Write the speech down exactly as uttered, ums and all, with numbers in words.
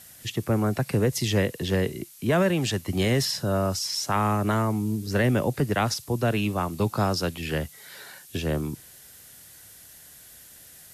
ešte poviem len také veci, že, že ja verím, že dnes sa nám zrejme opäť raz podarí vám dokázať, že, že